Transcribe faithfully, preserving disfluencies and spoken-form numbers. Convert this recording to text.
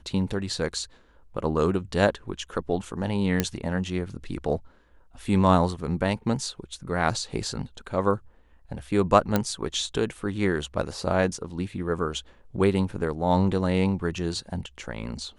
eighteen thirty-six, but a load of debt which crippled for many years the energy of the people, a few miles of embankments which the grass hastened to cover, and a few abutments which stood for years by the sides of leafy rivers, waiting for their long-delaying bridges and trains.